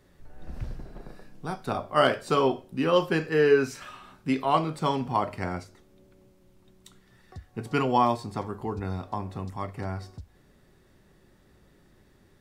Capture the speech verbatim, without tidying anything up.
Laptop. All right, so the elephant is the On the Tone podcast. It's been a while since I've recorded an On the Tone podcast.